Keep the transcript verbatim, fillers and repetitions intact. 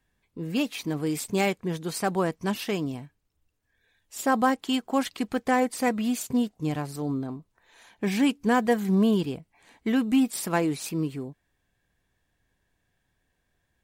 вечно выясняют между собой отношения. Собаки и кошки пытаются объяснить неразумным. Жить надо в мире, любить свою семью.